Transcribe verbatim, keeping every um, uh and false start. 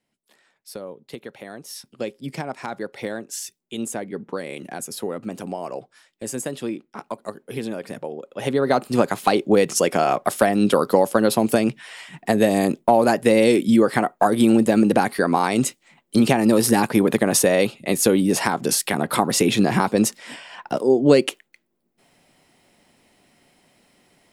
So take your parents, like you kind of have your parents inside your brain as a sort of mental model. It's essentially, uh, here's another example. Have you ever gotten into like a fight with like a, a friend or a girlfriend or something? And then all that day you are kind of arguing with them in the back of your mind and you kind of know exactly what they're going to say. And so you just have this kind of conversation that happens. Uh, like,